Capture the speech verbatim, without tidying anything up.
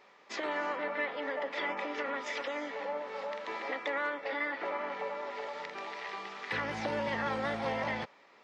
Swear on my brain like the tattoos on my skin. Nothing wrong with that. I'm assuming they all love me.